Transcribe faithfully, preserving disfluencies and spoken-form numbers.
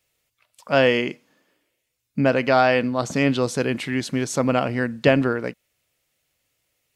I met a guy in Los Angeles that introduced me to someone out here in Denver that